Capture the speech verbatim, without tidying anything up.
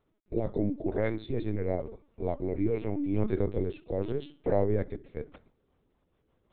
La concurrència general, la gloriosa unió de totes les coses, prove aquest fet.